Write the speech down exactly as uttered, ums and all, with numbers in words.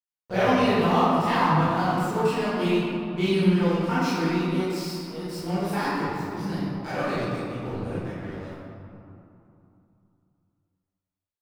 I don't need a dog in town, but uh, unfortunately, being in the middle of the country, it's it's one of the factors, isn't it? I don't even think people live there, really.